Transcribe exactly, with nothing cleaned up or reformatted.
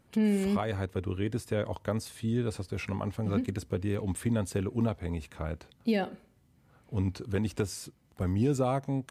hm. Freiheit, weil du redest ja auch ganz viel, das hast du ja schon am Anfang gesagt, mhm. geht es bei dir um finanzielle Unabhängigkeit. Ja. Und wenn ich das bei mir sagen